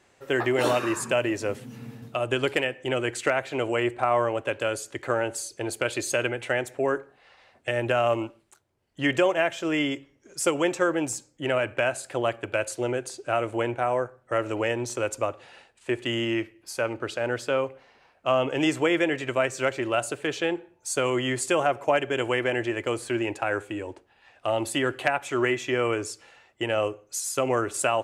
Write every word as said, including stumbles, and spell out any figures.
They're doing a lot of these studies of, uh, they're looking at, you know, the extraction of wave power and what that does to the currents, and especially sediment transport. And um, you don't actually, so wind turbines, you know, at best collect the Betz limits out of wind power, or out of the wind, so that's about fifty-seven percent or so. Um, and these wave energy devices are actually less efficient, so you still have quite a bit of wave energy that goes through the entire field. Um, so your capture ratio is, you know, somewhere south